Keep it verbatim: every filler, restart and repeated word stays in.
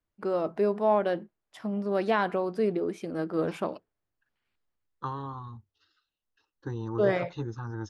个 Billboard 称作亚洲最流行的歌手。哦，对，我觉得他对，配得上这个